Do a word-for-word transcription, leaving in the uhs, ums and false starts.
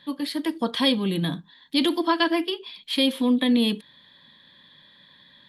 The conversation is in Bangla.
লোকের সাথে কথাই বলি না। যেটুকু ফাঁকা থাকি সেই ফোনটা নিয়ে